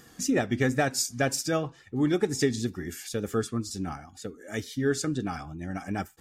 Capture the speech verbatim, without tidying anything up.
I see that because that's that's still, if we look at the stages of grief. So the first one's denial. So I hear some denial in there, and, I, and I've